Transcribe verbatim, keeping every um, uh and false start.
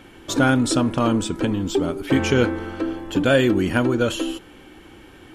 Stand sometimes opinions about the future. Today we have with us